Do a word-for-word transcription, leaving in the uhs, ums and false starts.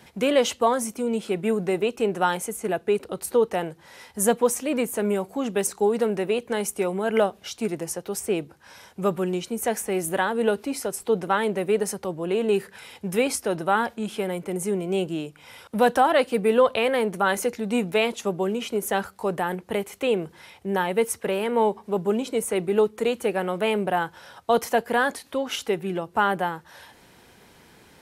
Delež pozitivnih je bil devetindvajset cela pet odstoten. Za posledicami okužbe s kovidom devetnajst je umrlo štirideset oseb. V bolnišnicah se je zdravilo tisoč sto dvaindevetdeset obolelih, dvesto dva jih je na intenzivni negi. V torek je bilo enaindvajset ljudi več v bolnišnicah kot dan pred tem. Največ sprejemov v bolnišnice je bilo tretjega novembra. Od takrat to število pada.